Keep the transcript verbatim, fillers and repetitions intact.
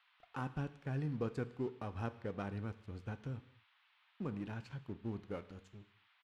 आपातकालीन बचतको अभावका बारेमा सोच्दा त म निराशाको बोध गर्दछु।